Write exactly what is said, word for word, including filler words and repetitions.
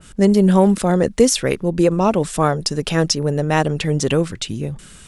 Linden Home Farm at this rate will be a model farm to the county when the madam turns it over to you.